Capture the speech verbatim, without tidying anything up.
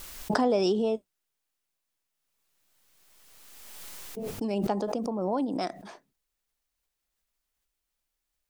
Nunca le dije en tanto tiempo me voy ni nada.